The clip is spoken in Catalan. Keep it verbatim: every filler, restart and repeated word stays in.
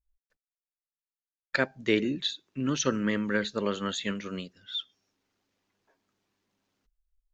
Cap d'ells no són membres de les Nacions Unides.